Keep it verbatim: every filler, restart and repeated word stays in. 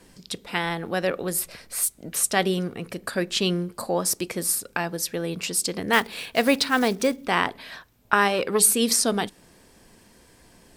Japan, whether it was studying like a coaching course because I was really interested in that. Every time I did that, I received so much